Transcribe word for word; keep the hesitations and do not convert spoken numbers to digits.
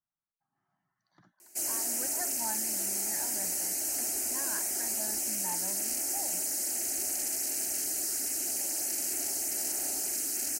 I would have won the Junior Olympics if not for those medal-laden eggs.